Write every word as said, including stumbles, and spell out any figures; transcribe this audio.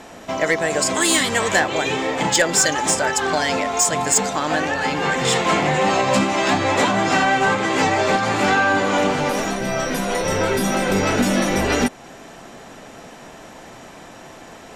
everybody goes, oh yeah, I know that one, and jumps in and starts playing it. It's like this common language.